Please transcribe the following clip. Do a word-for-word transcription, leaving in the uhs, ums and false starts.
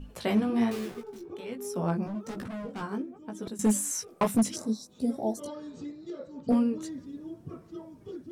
Trennungen Geldsorgen der Grund waren. Also das ist offensichtlich durchaus. Und